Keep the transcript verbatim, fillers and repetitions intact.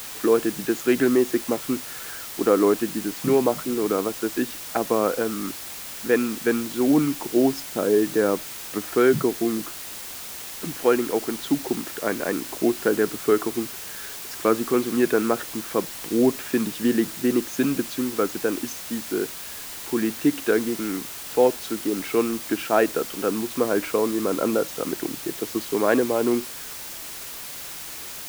Leute, die das regelmäßig machen oder Leute, die das nur machen oder was weiß ich. Aber ähm, wenn, wenn so ein Großteil der Bevölkerung und vor allen Dingen auch in Zukunft ein, ein Großteil der Bevölkerung das quasi konsumiert, dann macht ein Verbot, finde ich, wenig, wenig Sinn, beziehungsweise dann ist diese Politik dagegen vorzugehen schon gescheitert und dann muss man halt schauen, wie man anders damit umgeht. Das ist so meine Meinung.